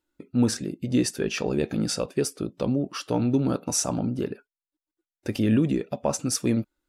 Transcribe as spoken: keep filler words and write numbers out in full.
мысли и действия человека не соответствуют тому, что он думает на самом деле. Такие люди опасны своим